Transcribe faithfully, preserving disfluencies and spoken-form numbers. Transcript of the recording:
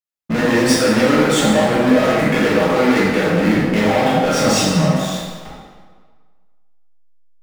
Mais les Espagnols sont parvenus à récupérer leur collègue perdu et rentrent à Saint-Simmons.